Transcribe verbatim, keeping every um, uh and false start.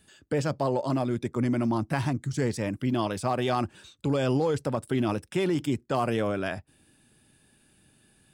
pesäpalloanalyytikko nimenomaan tähän kyseiseen finaalisarjaan. Tulee loistavat finaalit, kelikin tarjoilee.